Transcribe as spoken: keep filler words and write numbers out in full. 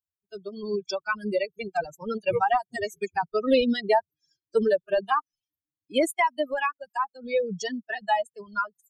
Domnul Ciocan în direct prin telefon. Întrebarea telespectatorului imediat, domnule Preda. Este adevărat că tatălui Eugen Preda este un alt